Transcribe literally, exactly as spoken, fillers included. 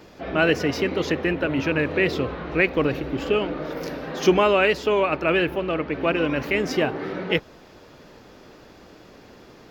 Más de seiscientos setenta millones de pesos, récord de ejecución. Sumado a eso, a través del Fondo Agropecuario de Emergencia,